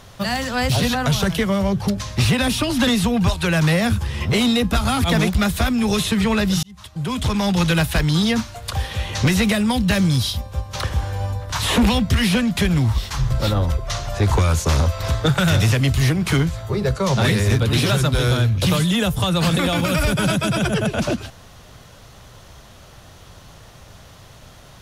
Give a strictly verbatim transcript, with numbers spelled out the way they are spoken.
Ouais, à, à chaque erreur un coup. J'ai la chance de maison au bord de la mer et il n'est pas rare ah qu'avec bon ma femme nous recevions la visite d'autres membres de la famille, mais également d'amis, souvent plus jeunes que nous. Ah non. C'est quoi ça? C'est des amis plus jeunes qu'eux. Oui d'accord. Ah oui, c'est pas dégueulasse un peu quand même. Attends, lis la phrase avant de lire.